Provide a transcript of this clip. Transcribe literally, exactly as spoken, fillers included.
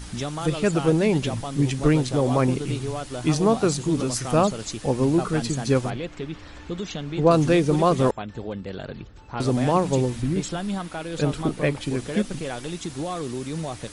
The head of an angel, which brings no money in, is not as good as that of a lucrative devil. One day the mother was a marvel of beauty, and who actually